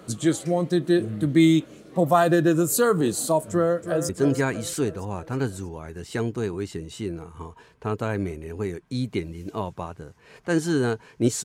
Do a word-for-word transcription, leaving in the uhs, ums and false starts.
Just wanted it to be provided as a service, software as. 增加一岁的话，它的乳癌的相对危险性啊，哈，它大概每年会有一点零二八的。但是呢，你